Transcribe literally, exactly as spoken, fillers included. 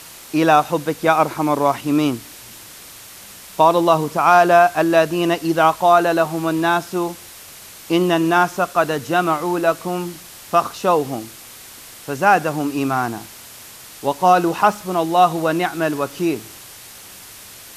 إلى حبك يا أرحم الراحمين. قال الله تعالى: الذين إذا قال لهم الناس إن الناس قد جمعوا لكم فاخشوهم فزادهم إيمانا وقالوا حسبنا الله ونعم الوكيل.